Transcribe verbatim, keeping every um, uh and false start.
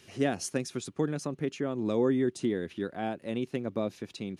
Yes, thanks for supporting us on Patreon. Lower your tier. If you're at anything above fifteen